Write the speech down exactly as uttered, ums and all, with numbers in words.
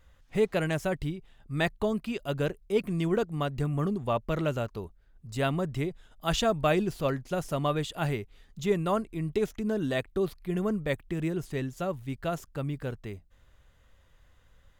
हे करण्यासाठी मॅक्कॉन्की अगर एक निवडक माध्यम म्हणून वापरला जातो, ज्यामध्ये अशा बाइल सॉल्टचा समावेश आहे जे नॉन इंटेस्टिनल लॅक्टोज किण्वन बॅक्टेरियल सेलचा विकास कमी करते.